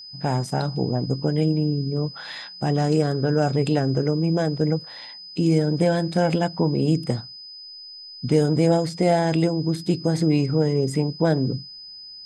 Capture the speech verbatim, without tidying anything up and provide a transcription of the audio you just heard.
casa, jugando con el niño, paladeándolo, arreglándolo, mimándolo. ¿Y de dónde va a entrar la comidita? ¿De dónde va usted a darle un gustico a su hijo de vez en cuando?